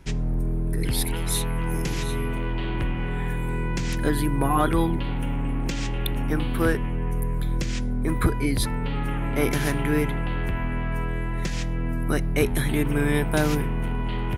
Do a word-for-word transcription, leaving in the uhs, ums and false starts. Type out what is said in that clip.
This is easy. As the model input input is eight hundred, like eight hundred milliamp hour.